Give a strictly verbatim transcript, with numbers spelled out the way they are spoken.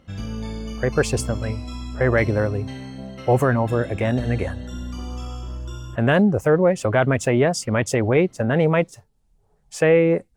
Pray persistently, pray regularly, over and over, again and again. And then the third way, so God might say yes, he might say wait, and then he might say,